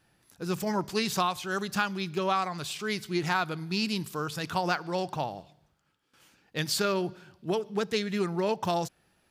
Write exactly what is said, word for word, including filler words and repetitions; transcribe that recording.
As a former police officer, every time we'd go out on the streets, we'd have a meeting first. And they call that roll call. And so what, what they would do in roll calls,